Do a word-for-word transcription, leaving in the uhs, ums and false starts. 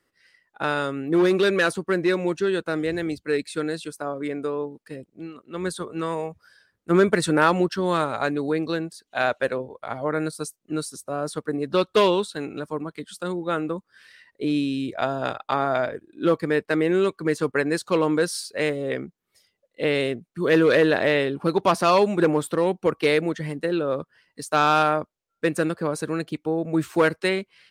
Um, New England me ha sorprendido mucho. Yo también en mis predicciones yo estaba viendo que no, no, me, no, no me impresionaba mucho a, a New England, uh, pero ahora nos, nos está sorprendiendo a todos en la forma que ellos están jugando. Y uh, uh, lo que me, también lo que me sorprende es Columbus. Eh, eh, el, el, el juego pasado demostró por qué mucha gente lo está pensando que va a ser un equipo muy fuerte